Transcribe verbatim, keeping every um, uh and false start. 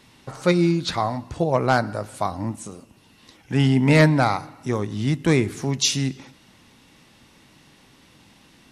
非常破烂的房子，里面呢有一对夫妻，